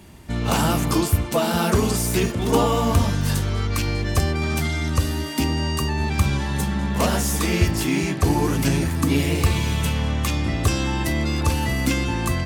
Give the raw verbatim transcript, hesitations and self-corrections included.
Август парус и плот, посреди бурных дней.